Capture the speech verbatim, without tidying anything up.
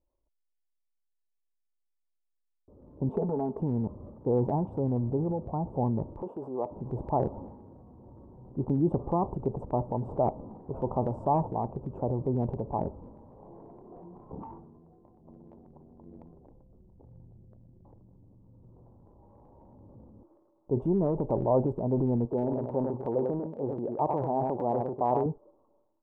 In Chamber nineteen, there is actually an invisible platform that pushes you up to this pipe. You can use a prop to get this platform stuck, which will cause a soft lock if you try to re-enter the pipe. Did you know that the largest entity in the game in terms of collision is the upper half of Raditz' body?